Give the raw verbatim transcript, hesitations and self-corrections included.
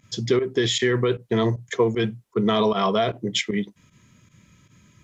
to do it this year, but, you know, COVID would not allow that, which we